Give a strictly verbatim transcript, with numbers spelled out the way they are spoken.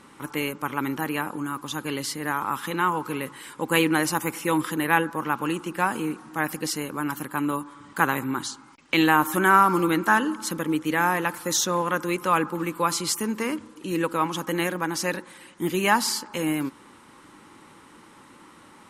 parte parlamentaria, una cosa que les era ajena o que, le, o que hay una desafección general por la política y parece que se van acercando cada vez más. En la zona monumental se permitirá el acceso gratuito al público asistente y lo que vamos a tener van a ser guías eh,